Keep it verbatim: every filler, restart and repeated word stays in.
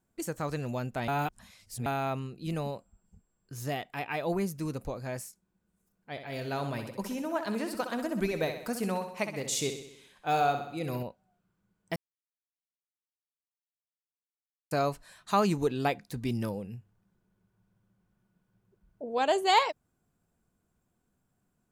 It's a thousand and one time. Uh, um, you know, that I, I always do the podcast. I, I allow my okay. You know what? I'm just gonna, I'm gonna bring it back because you know, heck that shit. Uh, you know, self how you would like to be known. What is that?